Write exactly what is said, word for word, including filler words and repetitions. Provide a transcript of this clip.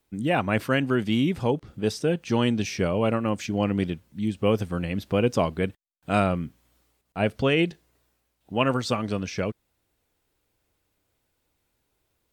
Yeah, my friend Raviv, Hope Vista, joined the show. I don't know if she wanted me to use both of her names, but it's all good. Um, I've played one of her songs on the show.